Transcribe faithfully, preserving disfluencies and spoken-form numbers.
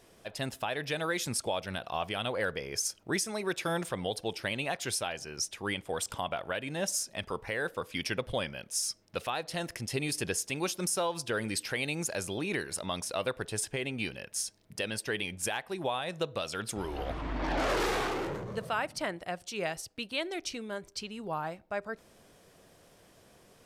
tenth Fighter Generation Squadron at Aviano Air Base recently returned from multiple training exercises to reinforce combat readiness and prepare for future deployments. The five tenth continues to distinguish themselves during these trainings as leaders amongst other participating units, demonstrating exactly why the Buzzards rule. The five tenth F G S began their two-month T D Y by participating